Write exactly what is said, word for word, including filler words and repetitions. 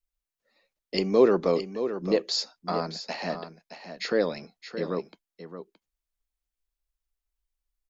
A motorboat, a motorboat nips, nips on ahead, on ahead, trailing, trailing a rope. A rope.